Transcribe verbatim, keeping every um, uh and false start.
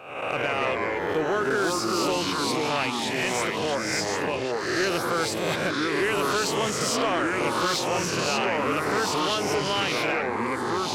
about the workers, soldiers, strike, and support. You're the first one. You're the first ones to start. You're the first ones to die. You're the first ones in line back.